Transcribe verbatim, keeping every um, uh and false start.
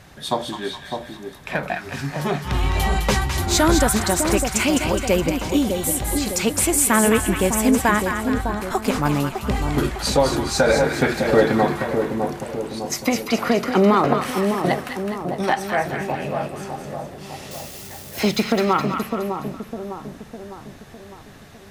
Sausages, sausages. Correct. Sian doesn't just dictate what David eats. She takes his salary and gives him back pocket money. So I can sell it at fifty quid a month. It's fifty quid a month? Look, that's for everything. fifty quid a month?